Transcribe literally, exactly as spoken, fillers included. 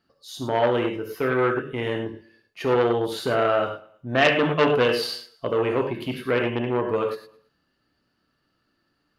Smalley the third in Joel's uh, magnum opus, although we hope he keeps writing many more books.